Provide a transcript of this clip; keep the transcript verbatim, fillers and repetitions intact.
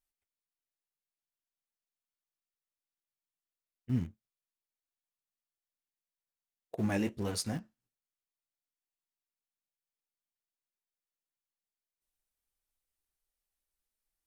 Hum, como L Plus, né?